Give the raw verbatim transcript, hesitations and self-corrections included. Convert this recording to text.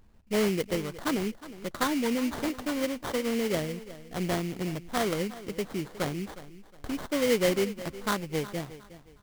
Knowing that they were coming, the calm woman sent her little children away, and then, in the parlor, with a few friends, peacefully awaited a probable death.